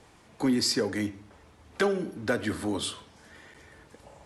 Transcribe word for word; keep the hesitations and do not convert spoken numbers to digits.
conheci alguém tão dadivoso.